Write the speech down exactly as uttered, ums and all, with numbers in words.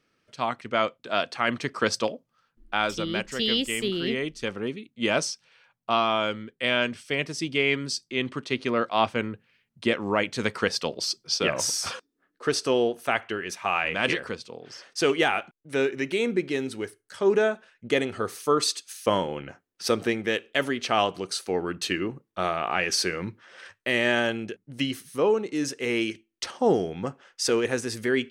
talked about uh, time to crystal as T T C. A metric of game creativity. Yes. Um, and fantasy games in particular often get right to the crystals. So yes. Crystal factor is high. Magic here. Crystals. So yeah, the, the game begins with Coda getting her first phone, something that every child looks forward to, uh, I assume. And the phone is a tome, so it has this very